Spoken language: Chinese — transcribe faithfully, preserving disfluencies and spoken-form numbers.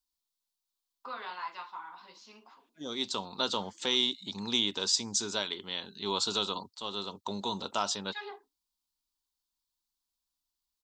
个人来讲反而很辛苦，有一种那种非盈利的性质在里面。如果是这种做这种公共的大型的，就是